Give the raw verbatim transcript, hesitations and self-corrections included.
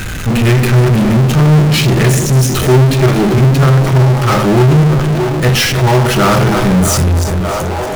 Kelkaj minutoj ŝi estis tro terurita por paroli, eĉ por klare pensi.